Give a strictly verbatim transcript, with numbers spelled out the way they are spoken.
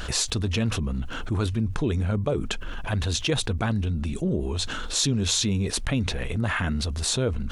to the gentleman who has been pulling her boat, and has just abandoned the oars soon as seeing its painter in the hands of the servant.